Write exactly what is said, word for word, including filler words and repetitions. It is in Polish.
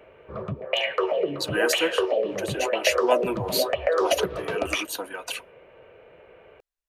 Zły jesteś? Przecież masz ładny głos, zwłaszcza gdy je rozrzuca wiatr.